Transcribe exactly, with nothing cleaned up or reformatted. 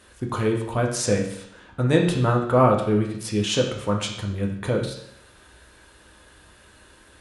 the cave quite safe, and then to mount guard where we could see a ship if one should come near the coast.